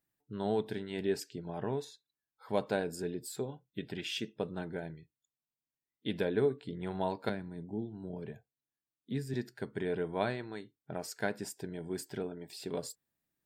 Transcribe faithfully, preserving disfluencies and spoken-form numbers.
но утренний резкий мороз хватает за лицо и трещит под ногами. И далекий неумолкаемый гул моря, изредка прерываемый раскатистыми выстрелами в Севастополе.